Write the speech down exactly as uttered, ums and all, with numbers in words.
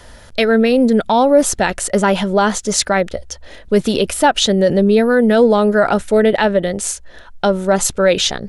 It remained in all respects as I have last described it, with the exception that the mirror no longer afforded evidence of respiration.